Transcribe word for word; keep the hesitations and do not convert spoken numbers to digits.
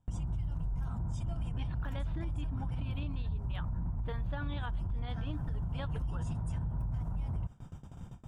Iseqla-ten i tmufirin igenni, tansa iɣef ttnadint deg yiḍ n wass.